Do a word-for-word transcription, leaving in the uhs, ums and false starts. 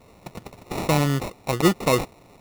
send a repost